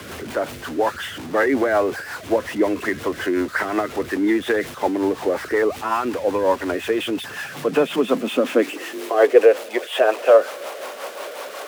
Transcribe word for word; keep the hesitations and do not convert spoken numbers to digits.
that works very well with young people through Connacht, with the music, Coming Look with Scale and other organisations. But this was a specific targeted youth centre